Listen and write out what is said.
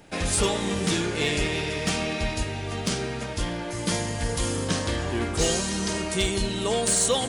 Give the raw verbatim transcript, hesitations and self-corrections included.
som du är. Du kom till oss som